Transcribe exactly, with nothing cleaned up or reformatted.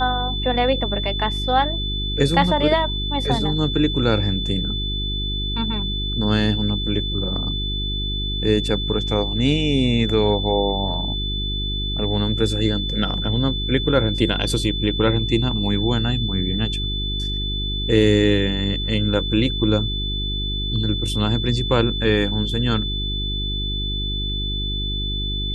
No, yo la he visto porque casual, Es una, peli- casualidad me es suena. una película argentina, Ujú. no es una película hecha por Estados Unidos o alguna empresa gigante. No, es una película argentina. Eso sí, película argentina muy buena y muy bien hecha. Eh, en la película, el personaje principal es un señor